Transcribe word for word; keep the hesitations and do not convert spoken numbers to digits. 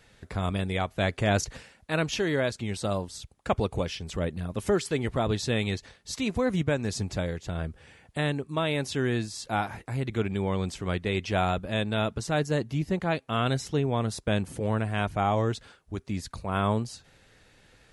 com and the OpVacCast. And I'm sure you're asking yourselves a couple of questions right now. The first thing you're probably saying is, Steve, where have you been this entire time? And my answer is, uh, I had to go to New Orleans for my day job. And uh, besides that, do you think I honestly want to spend four and a half hours with these clowns?